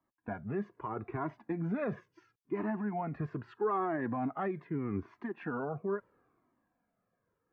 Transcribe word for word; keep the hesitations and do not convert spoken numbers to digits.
that this podcast exists. Get everyone to subscribe on iTunes, Stitcher, or wherever.